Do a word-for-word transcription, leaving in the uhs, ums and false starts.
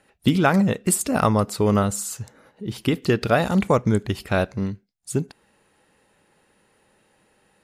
Wie lange ist der Amazonas? Ich gebe dir drei Antwortmöglichkeiten. Sind